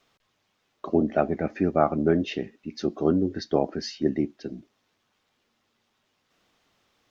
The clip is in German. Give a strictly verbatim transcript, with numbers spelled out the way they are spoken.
Grundlage dafür waren Mönche, die zur Gründung des Dorfes hier lebten.